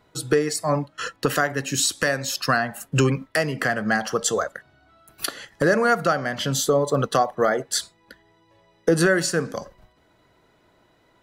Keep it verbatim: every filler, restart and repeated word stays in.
based on the fact that you spend strength doing any kind of match whatsoever. And then we have dimension stones on the top right. It's very simple.